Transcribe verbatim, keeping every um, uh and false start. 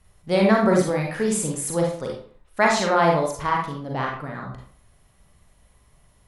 Their numbers were increasing swiftly, fresh arrivals packing the background.